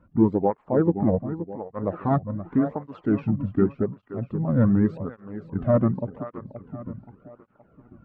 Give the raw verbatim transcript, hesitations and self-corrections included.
It was about five o'clock when the hack came from the station to get them, and to my amazement, it had an occupant.